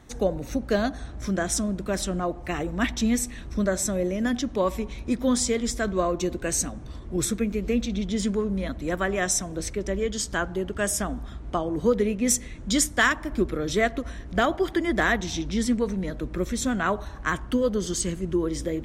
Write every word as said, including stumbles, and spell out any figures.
como FUCAM, Fundação Educacional Caio Martins, Fundação Helena Antipoff e Conselho Estadual de Educação. O Superintendente de Desenvolvimento e Avaliação da Secretaria de Estado de Educação, Paulo Rodrigues, destaca que o projeto dá oportunidades de desenvolvimento profissional a todos os servidores da educação.